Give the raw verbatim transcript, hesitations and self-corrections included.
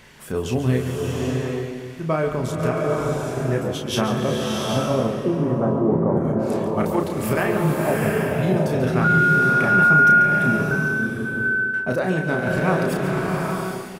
Veel zon heeft. De buienkans daalt, net als zaterdag. Dan kan er wat onweer bij voorkomen. Maar het wordt vrijdag altijd vierentwintig graden. Kleine gaan de temperaturen. Uiteindelijk naar een graad of